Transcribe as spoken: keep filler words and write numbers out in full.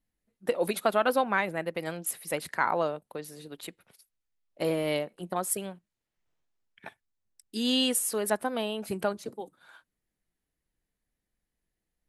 De- Ou vinte e quatro horas ou mais, né? Dependendo de se fizer escala, coisas do tipo. É, então, assim. Isso, exatamente. Então, tipo.